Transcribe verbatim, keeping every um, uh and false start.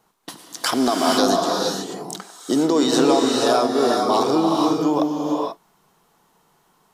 감남아자들 인도 이슬람 대학의 마흐드